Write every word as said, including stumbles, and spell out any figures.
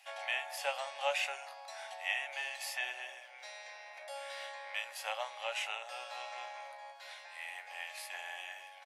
Мен саған ғашық емесем, мен саған ғашық емесем.